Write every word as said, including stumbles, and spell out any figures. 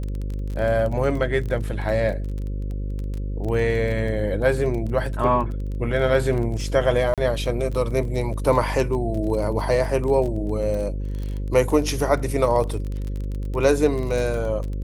آه، مهمة جدا في الحياة، ولازم الواحد كل اه كلنا لازم نشتغل يعني عشان نقدر نبني مجتمع حلو و- وحياة حلوة، وما يكونش في حد فينا عاطل. ولازم آه،